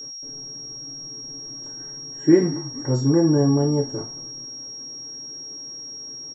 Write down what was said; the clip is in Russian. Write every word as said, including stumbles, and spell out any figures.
фильм разменная монета.